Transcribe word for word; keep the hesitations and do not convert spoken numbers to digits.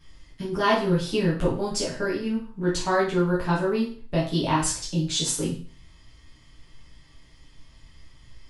I'm glad you are here, but won't it hurt you, retard your recovery? Becky asked anxiously.